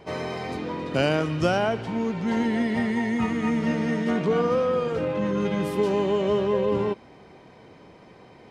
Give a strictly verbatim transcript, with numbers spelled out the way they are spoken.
and that would be but beautiful.